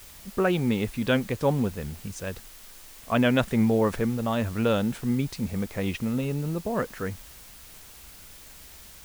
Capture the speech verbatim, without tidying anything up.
"Blame me if you don't get on with him," he said. "I know nothing more of him than I have learned from meeting him occasionally in the laboratory."